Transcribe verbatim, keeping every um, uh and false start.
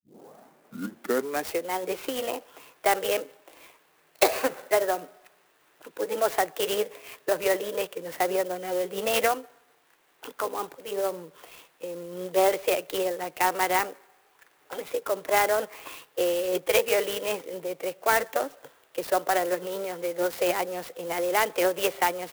Internacional de Cine. También, perdón, pudimos adquirir los violines que nos habían donado el dinero. Como han podido eh, verse aquí en la cámara, se compraron eh, tres violines de tres cuartos, que son para los niños de doce años en adelante o diez años